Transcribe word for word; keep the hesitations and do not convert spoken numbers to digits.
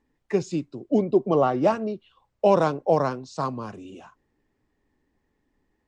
ke situ untuk melayani orang-orang Samaria.